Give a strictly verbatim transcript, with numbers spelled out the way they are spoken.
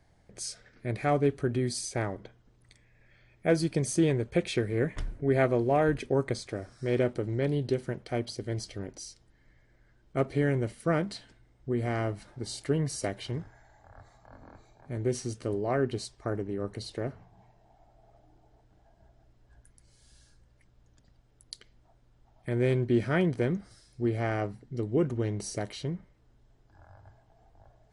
and how they produce sound. As you can see in the picture here, we have a large orchestra made up of many different types of instruments. Up here in the front, we have the strings section, and this is the largest part of the orchestra. And then behind them, we have the woodwind section.